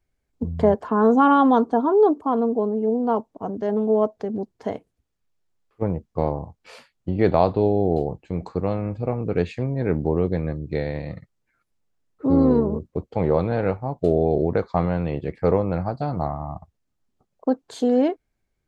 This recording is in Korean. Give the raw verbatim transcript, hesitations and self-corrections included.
이렇게 음, 다른 사람한테 한눈 파는 거는 용납 안 되는 것 같아, 못해. 그러니까 이게 나도 좀 그런 사람들의 심리를 모르겠는 게 그 음, 보통 연애를 하고 오래 가면은 이제 결혼을 하잖아. 그치?